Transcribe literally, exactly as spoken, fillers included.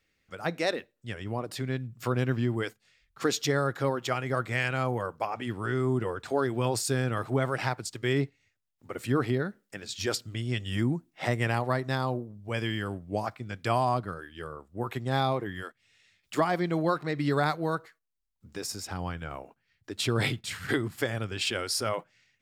But I get it. You know, you want to tune in for an interview with Chris Jericho or Johnny Gargano or Bobby Roode or Tori Wilson or whoever it happens to be. But if you're here and it's just me and you hanging out right now, whether you're walking the dog or you're working out or you're driving to work, maybe you're at work, this is how I know that you're a true fan of the show. So